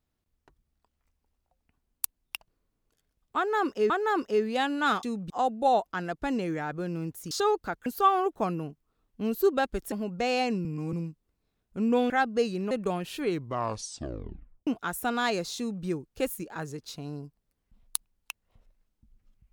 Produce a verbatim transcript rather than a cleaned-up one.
Ɔnam awia no a hyew bi ɔbɔɔ anɔpa ne awiaberɛ no nti, hyew kakra nsɔw rekɔ no, nsu bɛpete ho bɛyɛ nnɔnnum. Nnonkra bɛyi no ne dɔnhwerew ebiasa. Asan ayɛ hyew bio kesi adzekyee.